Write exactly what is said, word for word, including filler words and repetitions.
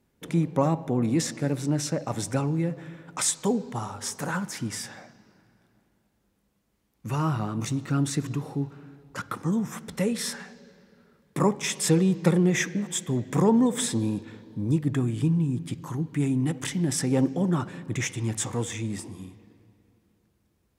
Plápol jisker vznese a vzdaluje a stoupá, ztrácí se. Váhám, říkám si v duchu, tak mluv, ptej se. Proč celý trneš úctou, promluv s ní, nikdo jiný ti krůpěj nepřinese, jen ona, když ti něco rozžízní.